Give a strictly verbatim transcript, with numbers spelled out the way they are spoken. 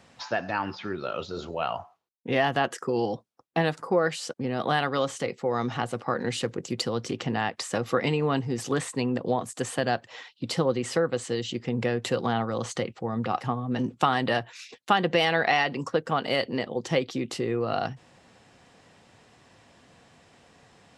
that down through those as well. Yeah, that's cool. And of course, you know, Atlanta Real Estate Forum has a partnership with Utility Connect. So for anyone who's listening that wants to set up utility services, you can go to atlanta real estate forum dot com and find a find a banner ad and click on it, and it will take you to uh,